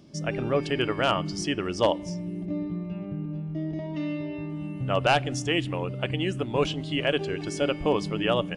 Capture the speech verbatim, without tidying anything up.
I can rotate it around to see the results. Now back in stage mode, I can use the motion key editor to set a pose for the elephant.